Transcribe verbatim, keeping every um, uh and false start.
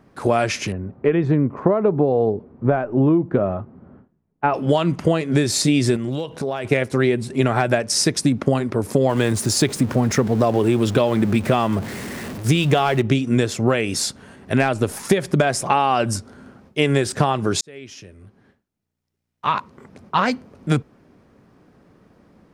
question. It is incredible that Luka, at one point this season, looked like after he had, you know, had that sixty-point performance, the sixty-point triple-double, he was going to become the guy to beat in this race, and has the fifth best odds in this conversation. I, I, the